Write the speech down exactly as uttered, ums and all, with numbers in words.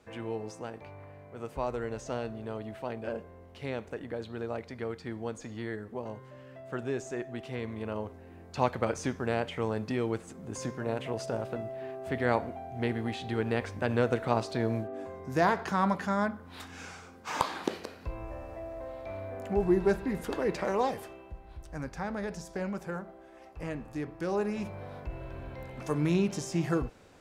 Jules, like with a father and a son, you know, you find a camp that you guys really like to go to once a year. Well, for this, it became, you know, talk about supernatural and deal with the supernatural stuff and figure out maybe we should do a next another costume. That Comic-Con will be with me for my entire life. And the time I got to spend with her and the ability for me to see her